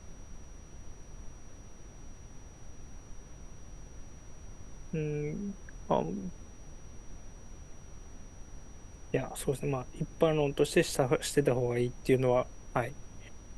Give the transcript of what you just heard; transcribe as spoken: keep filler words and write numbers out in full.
うん、あ、いや、そうですね。まあ、一般論としてした、してた方がいいっていうのは、はい。